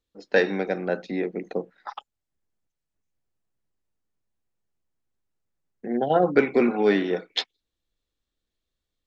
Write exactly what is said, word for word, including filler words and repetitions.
उस टाइप में करना चाहिए फिर तो। हाँ बिल्कुल वही है।